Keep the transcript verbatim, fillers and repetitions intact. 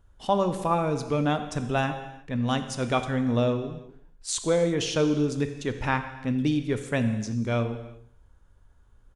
Hollow fires burn out to black, and lights are guttering low. Square your shoulders, lift your pack, and leave your friends and go.